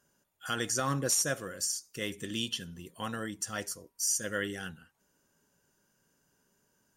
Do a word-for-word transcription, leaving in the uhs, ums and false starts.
Alexander Severus gave the legion the honorary title "Severiana".